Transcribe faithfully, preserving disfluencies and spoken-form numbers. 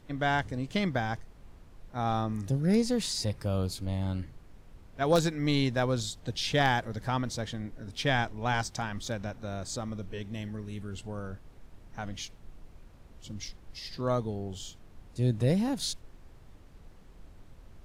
came back, and he came back. Um, the Rays are sickos, man. That wasn't me. That was the chat or the comment section. Or the chat last time said that the some of the big name relievers were having sh- some sh- struggles. Dude, they have. St-